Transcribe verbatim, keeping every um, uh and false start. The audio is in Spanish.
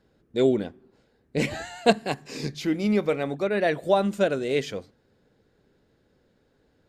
De una. Juninho Pernambucano era el Juanfer de ellos.